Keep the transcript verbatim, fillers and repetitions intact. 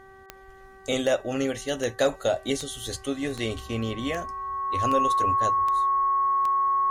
en la Universidad del Cauca hizo sus estudios de ingeniería, dejándolos truncados.